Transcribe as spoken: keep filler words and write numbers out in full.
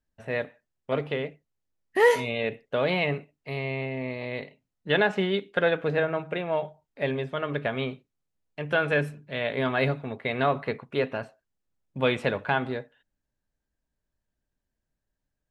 hacer porque eh, todo bien. Eh, yo nací, pero le pusieron a un primo el mismo nombre que a mí. Entonces, eh, mi mamá dijo como que no, que copietas. Voy y se lo cambio.